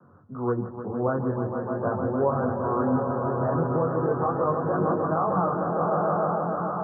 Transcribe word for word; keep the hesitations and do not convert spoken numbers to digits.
great legend that was Maurice, and it's what we're going to talk about now.